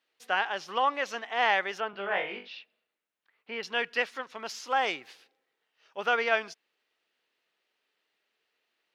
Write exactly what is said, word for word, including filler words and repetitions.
that as long as an heir is underage, he is no different from a slave, although he owns